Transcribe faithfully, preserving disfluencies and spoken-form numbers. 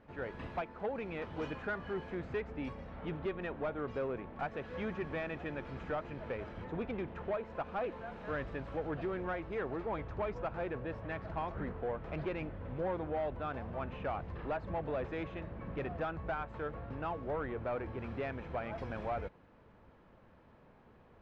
By coating it with the TremProof two sixty, you've given it weatherability. That's a huge advantage in the construction phase. So we can do twice the height, for instance, what we're doing right here. We're going twice the height of this next concrete pour and getting more of the wall done in one shot. Less mobilization, get it done faster, not worry about it getting damaged by inclement weather.